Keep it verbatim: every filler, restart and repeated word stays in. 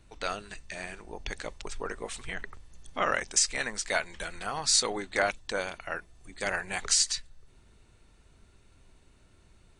done, and we'll pick up with where to go from here. Alright, the scanning's gotten done now, so we've got uh, our we've got our next